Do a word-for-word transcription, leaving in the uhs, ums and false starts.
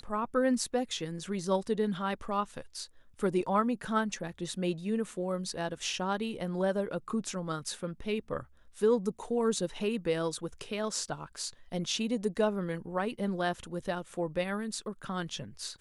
Proper inspections resulted in high profits, for the Army contractors made uniforms out of shoddy and leather accoutrements from paper, filled the cores of hay bales with kale stalks, and cheated the government right and left without forbearance or conscience.